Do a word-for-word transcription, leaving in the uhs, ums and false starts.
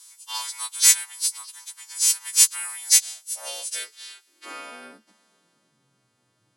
Well, it's not the same, it's not going to be the same experience for all of them.